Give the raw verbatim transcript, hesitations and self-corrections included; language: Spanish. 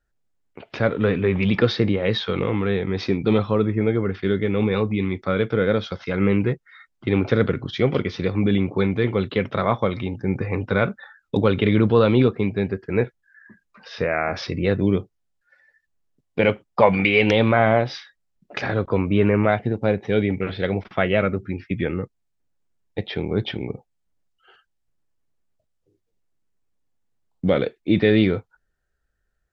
Claro, lo, lo idílico sería eso, ¿no? Hombre, me siento mejor diciendo que prefiero que no me odien mis padres, pero claro, socialmente tiene mucha repercusión porque serías un delincuente en cualquier trabajo al que intentes entrar o cualquier grupo de amigos que intentes tener. O sea, sería duro. Pero conviene más, claro, conviene más que tus padres te odien, pero sería como fallar a tus principios, ¿no? Es chungo, es chungo. Vale, y te digo.